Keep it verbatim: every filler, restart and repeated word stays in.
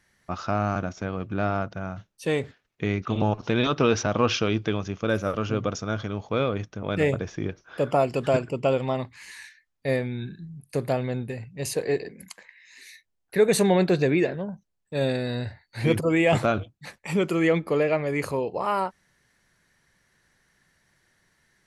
bajar, hacer algo de plata. Sí, Eh, como tener otro desarrollo, ¿viste? Como si fuera desarrollo de sí. personaje en un juego, ¿viste? Bueno, Sí, parecido. total, total, total, hermano. Em, totalmente. Eso, eh, creo que son momentos de vida, ¿no? Eh, el Sí, otro día, total. el otro día un colega me dijo, ¡guau!